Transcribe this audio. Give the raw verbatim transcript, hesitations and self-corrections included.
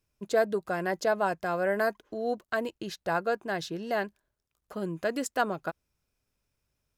आमच्या दुकानाच्या वातावरणांत ऊब आनी इश्टागत नाशिल्ल्यान खंत दिसता म्हाका.